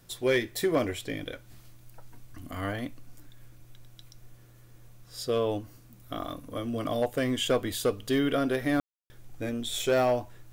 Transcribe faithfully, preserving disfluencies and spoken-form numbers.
way to understand it. All right. So uh, when, when all things shall be subdued unto him, then shall